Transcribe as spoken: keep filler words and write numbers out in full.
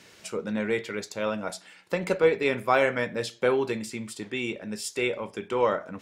what the narrator is telling us. Think about the environment this building seems to be and the state of the door and